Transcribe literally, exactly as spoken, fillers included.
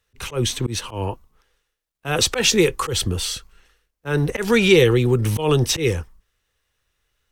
close to his heart, uh, especially at Christmas. And every year he would volunteer.